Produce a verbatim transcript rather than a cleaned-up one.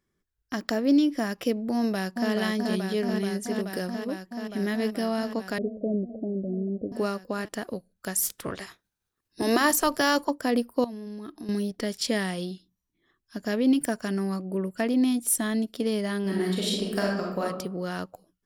Akabinika ak'ebbumba aka langi enjeru n'enzirugavu emabega waako kaliko omukondo omuntu gw'akwata okukasitula. Mu maaso gaako kaliko omumwa omuyitacaayi. Akabinika kano waggulu kalina ekisaanikira era nga nakyo kiriko akakwatibwako.